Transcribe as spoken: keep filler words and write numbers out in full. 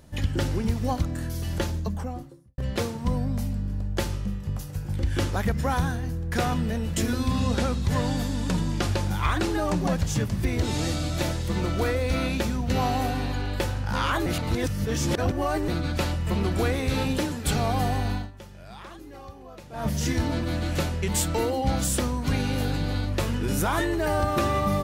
When you walk across the room like a bride coming to her groom, I know what you're feeling from the way you walk. I know there's no one from the way you talk. I know about you, it's all so real, 'cause I know